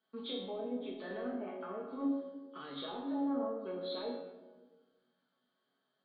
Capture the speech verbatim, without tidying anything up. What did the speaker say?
आमचे बरें चिंतना हें आयकून आजाप जालां हांव वेवसायीक